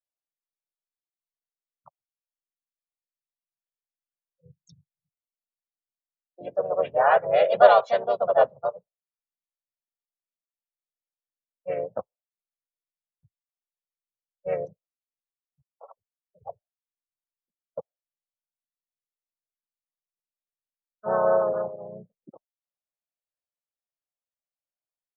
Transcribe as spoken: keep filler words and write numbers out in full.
ये तो मुझे याद है, एक बार ऑप्शन दो तो बता दूंगा।